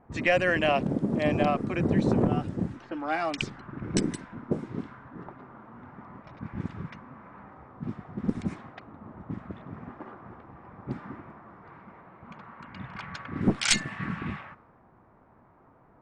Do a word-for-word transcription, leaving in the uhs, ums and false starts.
together and uh, and uh, put it through some uh, some rounds.